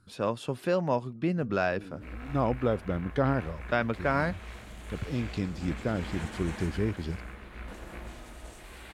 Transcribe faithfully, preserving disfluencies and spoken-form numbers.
zelfs zoveel mogelijk binnen blijven. Nou, blijf bij elkaar ook. Bij elkaar? Ik heb één kind hier thuis, die heb ik voor de tv gezet.